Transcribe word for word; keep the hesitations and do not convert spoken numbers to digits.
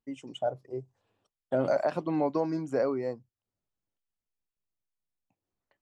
مفيش ومش عارف ايه. يعني اخدوا الموضوع ميمز قوي يعني.